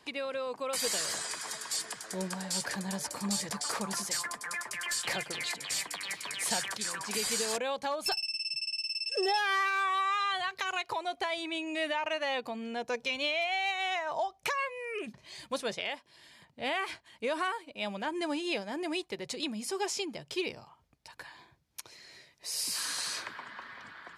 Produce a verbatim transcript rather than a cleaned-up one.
で俺を怒らせたよ。お前は必ずこの手で殺すぜ。覚悟してさっきの一撃で俺を倒さなあ。だからこのタイミング誰だよこんな時に。おかんもしもしえヨハン、いやもう何でもいいよ何でもいいって。ちょ今忙しいんだよ。切るよ。だから